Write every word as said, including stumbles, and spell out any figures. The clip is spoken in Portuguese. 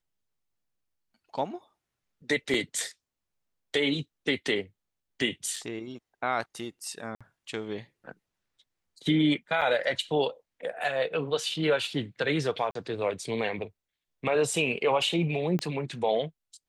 Como? The Pit. T I T T. Pit. T I. Ah, Tits. Ah, deixa eu ver. Que, cara, é tipo. É, eu assisti, acho que três ou quatro episódios, não lembro. Mas assim, eu achei muito, muito bom.